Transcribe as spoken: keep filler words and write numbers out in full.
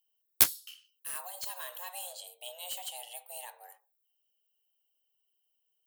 ahabw'enki abantu abaingi baine eishokye ririkwiragura.